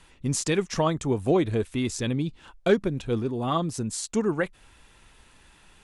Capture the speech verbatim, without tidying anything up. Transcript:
instead of trying to avoid her fierce enemy, opened her little arms and stood erect.